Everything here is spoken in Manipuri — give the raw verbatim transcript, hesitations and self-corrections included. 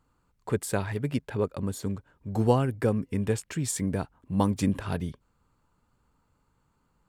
ꯈꯨꯠꯁꯥ ꯍꯩꯕꯒꯤ ꯊꯕꯛ ꯑꯃꯁꯨꯡ ꯒꯨꯋꯥꯔ ꯒꯝ ꯏꯟꯗꯁꯇ꯭ꯔꯤꯁꯤꯡꯗ ꯃꯥꯡꯖꯤꯟ ꯊꯥꯔꯤ꯫